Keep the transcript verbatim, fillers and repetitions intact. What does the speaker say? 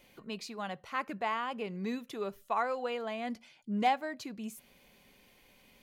It makes you want to pack a bag and move to a faraway land, never to be